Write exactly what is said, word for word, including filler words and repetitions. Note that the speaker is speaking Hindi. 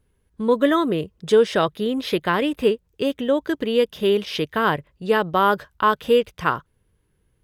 मुगलों में, जो शौकीन शिकारी थे, एक लोकप्रिय खेल शिकार या बाघ आखेट था।